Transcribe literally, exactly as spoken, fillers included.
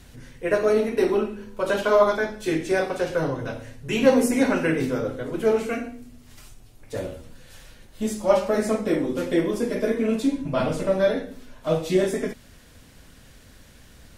এটা কইনি কি টেবিল পঞ্চাশ টাকা হওয়া কথা, চেয়ার পঞ্চাশ টাকা হওয়া কথা, দুইটা মিশিয়ে হান্ড্রেড হিসা দরকার। বুঝিপারো স্টুডেंट? चलो his cost price of table, तो टेबल से केते रे किनुची बारह सौ टंका रे, आ चेयर से